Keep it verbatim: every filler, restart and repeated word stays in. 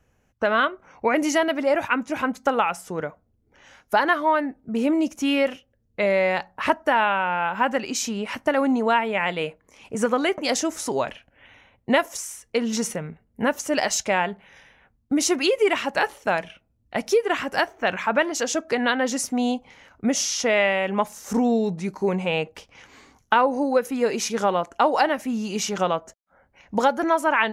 تمام، وعندي جانب اللي اروح عم تروح عم تطلع على الصورة. فأنا هون بيهمني كتير حتى هذا الاشي، حتى لو اني واعية عليه، اذا ضليتني اشوف صور نفس الجسم نفس الاشكال مش بايدي رح اتأثر، اكيد رح اتأثر، حبلش اشك انه انا جسمي مش المفروض يكون هيك، او هو فيه اشي غلط، او انا فيه اشي غلط، بغض النظر عن